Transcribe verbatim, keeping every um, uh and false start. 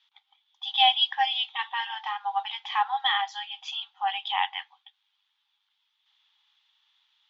دیگری کار یک نفر را در مقابل تمام اعضای تیم پاره کرده بود.